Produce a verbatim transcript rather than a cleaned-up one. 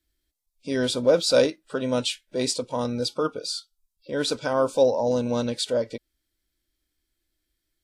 Here's a website pretty much based upon this purpose. Here's a powerful all-in-one extract